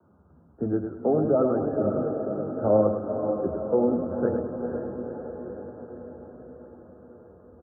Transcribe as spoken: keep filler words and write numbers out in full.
in its own direction towards its own fate.